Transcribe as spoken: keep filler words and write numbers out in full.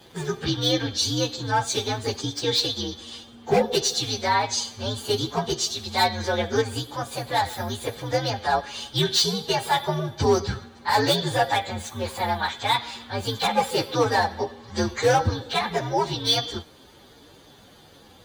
Do primeiro dia que nós chegamos aqui, que eu cheguei. Competitividade, né? Inserir competitividade nos jogadores e concentração, isso é fundamental. E o time pensar como um todo. Além dos atacantes começarem a marcar, mas em cada setor da, do campo, em cada movimento